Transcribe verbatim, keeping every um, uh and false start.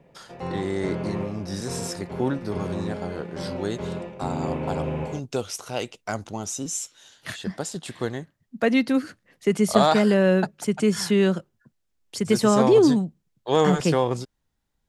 Et il me disait ce serait cool de revenir euh, jouer à alors Counter-Strike un point six. Je sais pas si tu connais. Pas du tout. C'était sur quel... Ah, euh, c'était sur... C'était sur c'était sur ordi ordi. ou... Ouais, Ah, ouais, ok. sur ordi.